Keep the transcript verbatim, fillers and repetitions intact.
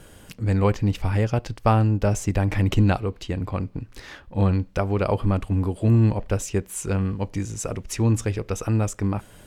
wenn Leute nicht verheiratet waren, dass sie dann keine Kinder adoptieren konnten. Und da wurde auch immer drum gerungen, ob das jetzt, ähm, ob dieses Adoptionsrecht, ob das anders gemacht